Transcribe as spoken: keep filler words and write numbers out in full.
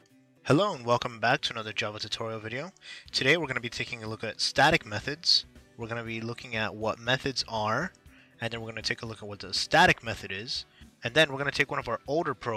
Hello and welcome back to another Java tutorial video. Today we're going to be taking a look at static methods. We're going to be looking at what methods are, and then we're going to take a look at what the static method is, and then we're going to take one of our older programs